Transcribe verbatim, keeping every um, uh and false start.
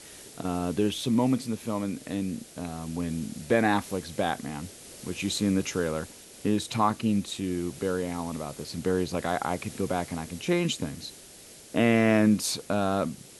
Uh, there's some moments in the film and, and um, when Ben Affleck's Batman, which you see in the trailer, is talking to Barry Allen about this, and Barry's like, I, I could go back and I can change things. And uh,